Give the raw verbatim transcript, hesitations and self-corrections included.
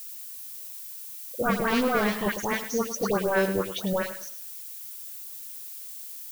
When one life has acted to the word which connects,